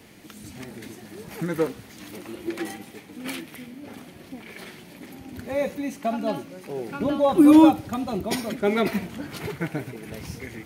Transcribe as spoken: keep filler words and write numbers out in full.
मैं तो Hey, please come down. Oh. Don't go up, don't go up. Come down, come down. Come, come.